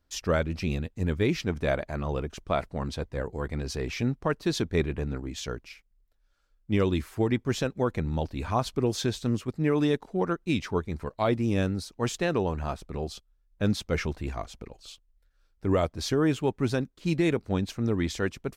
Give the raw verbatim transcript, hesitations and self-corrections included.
strategy, and innovation of data analytics platforms at their organization participated in the research. Nearly forty percent work in multi-hospital systems, with nearly a quarter each working for I D Ns or standalone hospitals and specialty hospitals. Throughout the series, we'll present key data points from the research, but